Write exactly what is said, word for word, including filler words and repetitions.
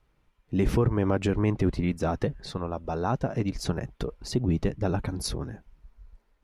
Le forme maggiormente utilizzate sono la ballata ed il sonetto, seguite dalla canzone.